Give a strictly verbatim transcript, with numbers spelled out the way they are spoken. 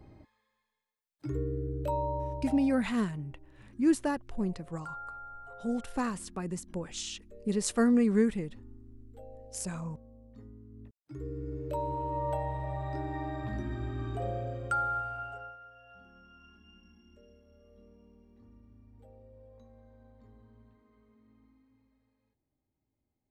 Give me your hand. Use that point of rock. Hold fast by this bush. It is firmly rooted. So.